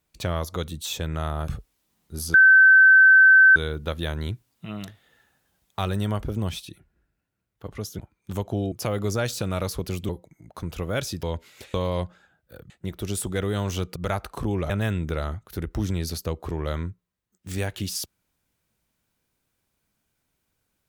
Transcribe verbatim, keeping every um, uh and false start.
chciała zgodzić się na z, z Dawiani, mm. ale nie ma pewności. Po prostu wokół całego zajścia narosło też dużo kontrowersji, bo to niektórzy sugerują, że to brat króla, Gyanendra, który później został królem, w jakiś